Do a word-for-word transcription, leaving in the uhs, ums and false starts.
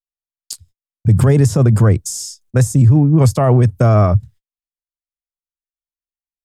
The greatest of the greats. Let's see who we're going to start with. Uh,